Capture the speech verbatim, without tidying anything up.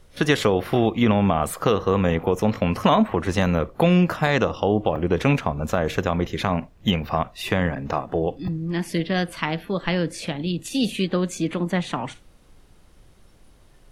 世界首富伊隆马斯克和美国总统特朗普之间的公开的毫无保留的争吵呢，在社交媒体上引发轩然大波。嗯，那随着财富还有权力继续都集中在少数